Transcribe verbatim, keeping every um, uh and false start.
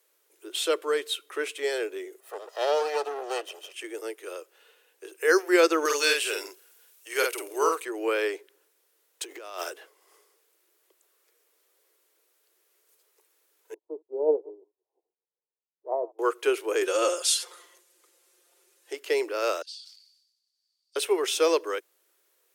that separates Christianity from all the other religions that you can think of is every other religion, you have to work your way to God. In Christianity, God worked his way to us. He came to us. That's what we're celebrating.